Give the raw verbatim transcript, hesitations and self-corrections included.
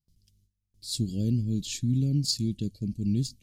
Zu Reinholds Schülern zählt der Komponist